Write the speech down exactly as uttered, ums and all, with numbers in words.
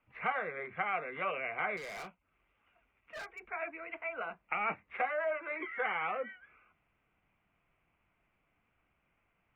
Charlie Charlie, you're right here. Terribly proud of your inhaler. I'm terribly proud.